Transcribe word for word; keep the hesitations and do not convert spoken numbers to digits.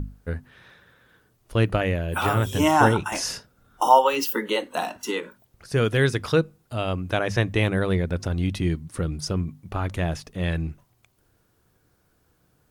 played by uh, Jonathan oh, yeah. Frakes. I always forget that too. So there's a clip um, that I sent Dan earlier that's on YouTube from some podcast, and